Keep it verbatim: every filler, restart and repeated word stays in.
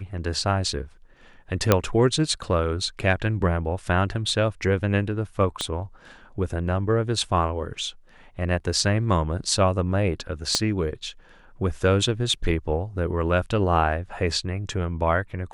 and decisive, until towards its close Captain Bramble found himself driven into the forecastle with a number of his followers, and at the same moment saw the mate of the Sea Witch, with those of his people that were left alive, hastening to embark in a